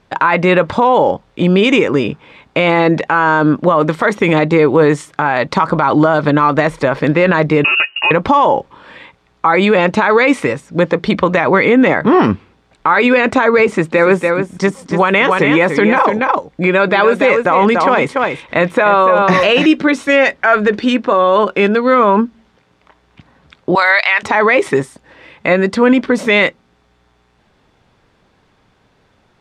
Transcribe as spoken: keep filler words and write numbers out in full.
I did a poll immediately. And, um, well, the first thing I did was uh, talk about love and all that stuff. And then I did a poll. Are you anti-racist with the people that were in there? Mm. Are you anti-racist? There was there was just, just one, answer, one answer, yes or yes no. Or no. You know, that you know, was that it, was the, it only, the choice. only choice. And so, and so eighty percent of the people in the room were anti-racist. And the twenty percent